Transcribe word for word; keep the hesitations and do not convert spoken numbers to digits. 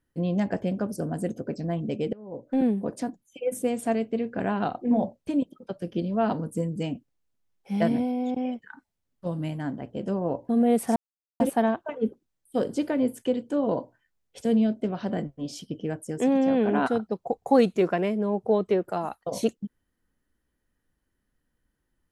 になんか添加物を混ぜるとかじゃないんだけど、うん、こうちゃんと生成されてるから、うん、もう手に取った時にはもう全然ダメ、透明なんだけど、透明サラサラ。そう、直につけると人によっては肌に刺激が強すぎちゃうから、うん、ちょっとこ濃いっていうかね、濃厚っていうかし